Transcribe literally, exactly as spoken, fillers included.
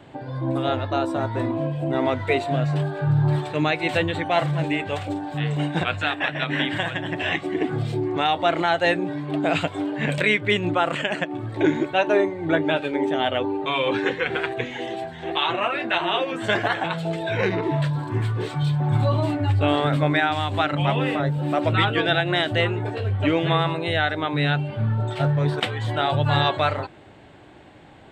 nakakataas sa atin na mag face mask. So makikita nyo si Par nandito. Hey, what's up, what's up people? Mga Par natin. Tripin Par. Ito yung vlog natin ng isang araw. Oo. Para in the house. So mamaya mga Par, papabidyo na lang natin yung mga mangyayari mamaya. At boys to boys na ako mga Par.